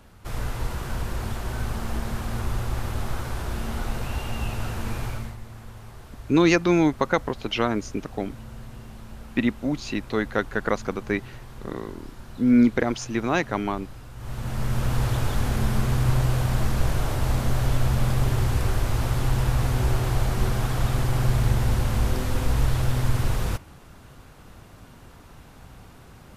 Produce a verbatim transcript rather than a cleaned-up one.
Ну, я думаю, пока просто Giants на таком перепутье, той, как, как раз когда ты э, не прям сливная команда.